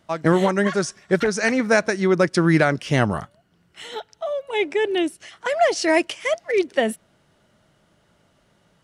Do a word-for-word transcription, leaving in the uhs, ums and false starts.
And we're wondering if there's if there's any of that that you would like to read on camera. Oh my goodness. I'm not sure I can read this.